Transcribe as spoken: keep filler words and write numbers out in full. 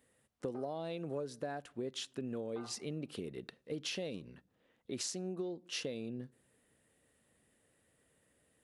The line was that which the noise indicated, a chain, a single chain